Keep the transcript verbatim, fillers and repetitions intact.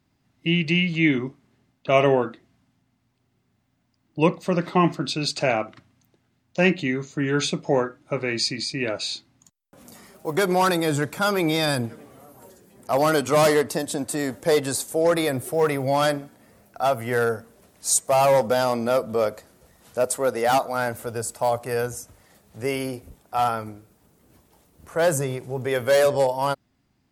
e d u dot org. Look for the Conferences tab. Thank you for your support of A C C S. Well, good morning. As you're coming in, I want to draw your attention to pages forty and forty-one of your spiral-bound notebook. That's where the outline for this talk is. The um, Prezi will be available on